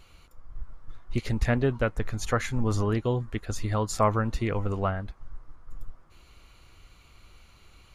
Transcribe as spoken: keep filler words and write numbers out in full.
He contended that the construction was illegal because he held sovereignty over the land.